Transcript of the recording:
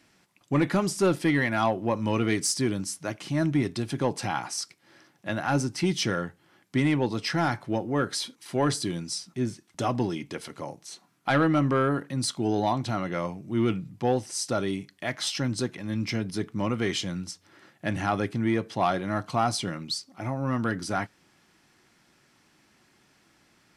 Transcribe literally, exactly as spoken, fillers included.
When it comes to figuring out what motivates students, that can be a difficult task. And as a teacher, being able to track what works for students is doubly difficult. I remember in school a long time ago, we would both study extrinsic and intrinsic motivations and how they can be applied in our classrooms. I don't remember exactly.